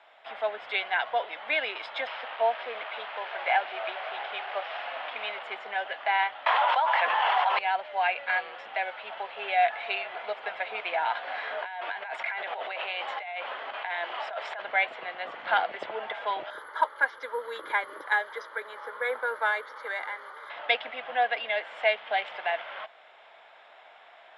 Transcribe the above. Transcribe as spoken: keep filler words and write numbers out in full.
Looking forward to doing that, but really it's just supporting people from the L G B T Q plus community to know that they're welcome on the Isle of Wight and there are people here who love them for who they are, um, and that's kind of what we're here today um, sort of celebrating, and as part of this wonderful pop festival weekend, um, just bringing some rainbow vibes to it and making people know that, you know, it's a safe place for them.